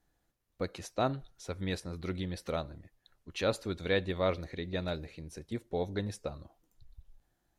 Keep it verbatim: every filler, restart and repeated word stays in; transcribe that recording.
Пакистан, совместно с другими странами, участвует в ряде важных региональных инициатив по Афганистану.